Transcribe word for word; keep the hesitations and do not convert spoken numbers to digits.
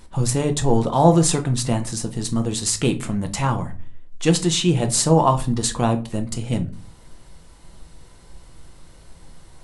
Hosea told all the circumstances of his mother's escape from the tower, just as she had so often described them to him.